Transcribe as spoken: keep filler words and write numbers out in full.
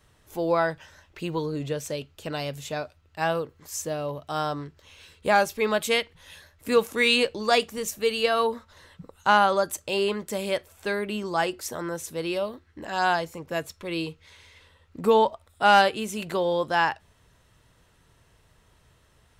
for people who just say, can I have a shout out? So, um, yeah, that's pretty much it. Feel free, like this video. Uh, let's aim to hit thirty likes on this video. Uh, I think that's pretty goal, uh, easy goal that